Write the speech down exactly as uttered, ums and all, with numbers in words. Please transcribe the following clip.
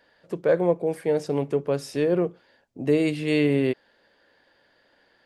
Tu pega uma confiança no teu parceiro desde